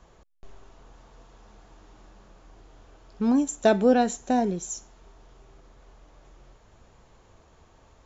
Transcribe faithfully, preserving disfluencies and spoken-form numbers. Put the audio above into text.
мы с тобой расстались